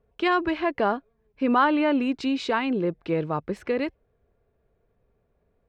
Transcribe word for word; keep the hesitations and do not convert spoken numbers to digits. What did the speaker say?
کیٛاہ بہٕ ہیٚکا ہِمالیا لیٖچی شایِن لِپ کییر واپس کٔرِتھ؟